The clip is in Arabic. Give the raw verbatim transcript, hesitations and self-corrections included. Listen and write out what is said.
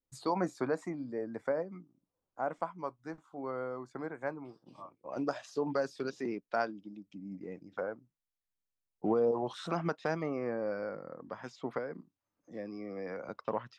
تحسهم الثلاثي اللي اللي فاهم. عارف احمد ضيف و- وسمير غانم، وانا بحسهم بقى الثلاثي بتاع الجيل الجديد يعني فاهم. و- وخصوصا احمد فهمي، آه، بحسه فاهم يعني، آه، اكتر واحد